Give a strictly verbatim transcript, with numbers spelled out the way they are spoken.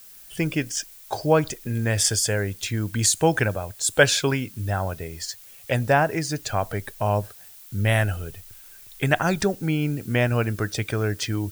think it's quite necessary to be spoken about, especially nowadays. And that is the topic of manhood. And I don't mean manhood in particular to